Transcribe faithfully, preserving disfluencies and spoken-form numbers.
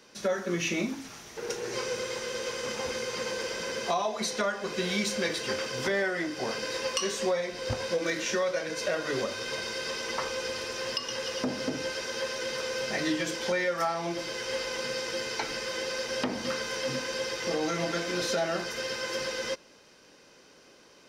Start the machine. Always start with the yeast mixture. Very important. This way we'll make sure that it's everywhere. And you just play around. Put a little bit in the center.